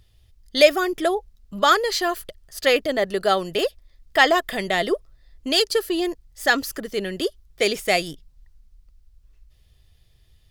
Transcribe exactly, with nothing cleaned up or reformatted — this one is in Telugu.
లెవాంట్లో, బాణషాఫ్ట్ స్ట్రెయిటెనర్లుగా ఉండే కళాఖండాలు నేచుఫియన్ సంస్కృతి నుండి తెలిశాయి.